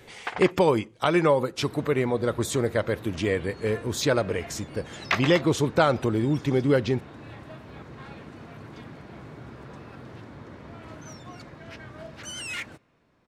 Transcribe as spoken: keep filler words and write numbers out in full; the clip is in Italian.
E poi alle nove ci occuperemo della questione che ha aperto il G R, eh, ossia la Brexit. Vi leggo soltanto le ultime due agenzie.